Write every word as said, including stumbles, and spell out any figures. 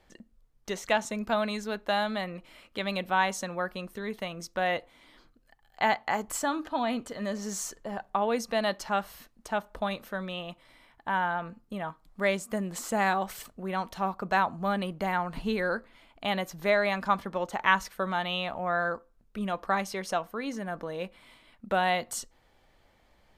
discussing ponies with them and giving advice and working through things. But at, at some point, and this has always been a tough, tough point for me, um, you know, raised in the South, we don't talk about money down here, and it's very uncomfortable to ask for money or, you know, price yourself reasonably. But